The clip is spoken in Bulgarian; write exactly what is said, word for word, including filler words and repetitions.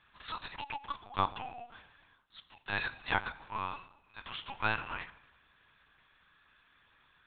за да ни пука, когато споделят някаква недостоверна